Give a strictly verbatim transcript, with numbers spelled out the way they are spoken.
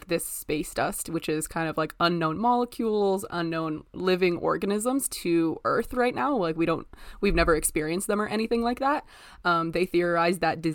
this space dust, which is kind of like unknown molecules, unknown living organisms to Earth right now. Like we don't, we've never experienced them or anything like that. Um, they theorize that